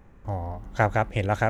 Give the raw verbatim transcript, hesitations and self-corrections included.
อ๋อครับๆเห็นแล้วครับ